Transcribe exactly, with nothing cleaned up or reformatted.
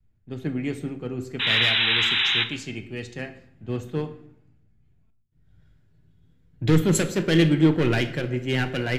दोस्तों वीडियो शुरू करूँ उसके पहले आप लोगों से एक छोटी सी रिक्वेस्ट है दोस्तों दोस्तों सबसे पहले वीडियो को लाइक कर दीजिए। यहाँ पर लाइक